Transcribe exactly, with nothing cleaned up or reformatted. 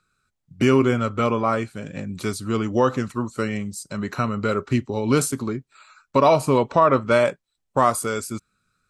building a better life and, and just really working through things and becoming better people holistically. But also a part of that process is